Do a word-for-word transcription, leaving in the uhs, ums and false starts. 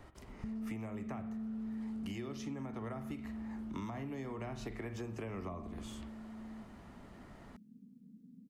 Finalitat: guió cinematogràfic Mai no hi haurà secrets entre nosaltres.